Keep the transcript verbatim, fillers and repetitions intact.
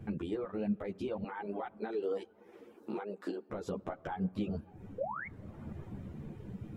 ผีเรือนไปเที่ยวงานวัดนั่นเลยมันคือประสบการณ์จริง